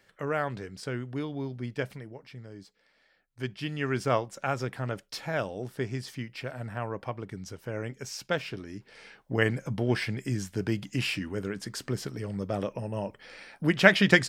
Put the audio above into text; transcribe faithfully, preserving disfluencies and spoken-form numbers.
around him. So we'll, we'll be definitely watching those Virginia results as a kind of tell for his future and how Republicans are faring, especially when abortion is the big issue, whether it's explicitly on the ballot or not, which actually takes